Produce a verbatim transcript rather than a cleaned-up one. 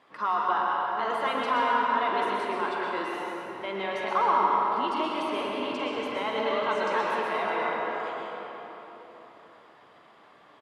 car, but at the same time, I don't miss it too much because then they'll say, oh, can you take us there, can you take us there, then it'll come to taxi for everyone.